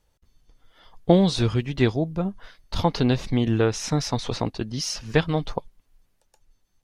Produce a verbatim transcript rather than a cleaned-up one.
onze rue du Déroube, trente-neuf mille cinq cent soixante-dix Vernantois